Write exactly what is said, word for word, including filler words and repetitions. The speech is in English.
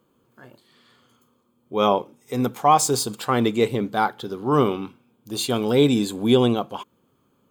Right. Well, in the process of trying to get him back to the room, this young lady is wheeling up behind